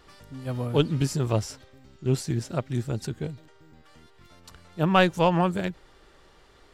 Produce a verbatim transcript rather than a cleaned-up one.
Jawohl. Und ein bisschen was Lustiges abliefern zu können. Ja, Mike, warum haben wir ein